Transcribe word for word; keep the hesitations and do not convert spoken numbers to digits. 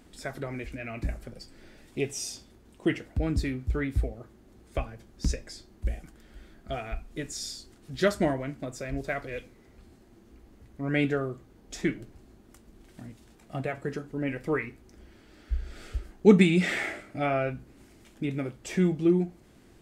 Just half a Domination and on tap for this. It's creature. One, two, three, four, five, six. Bam. Uh, it's just Marwyn, let's say, and we'll tap it. Remainder two. Right. Untap creature. Remainder three. Would be, uh, need another two blue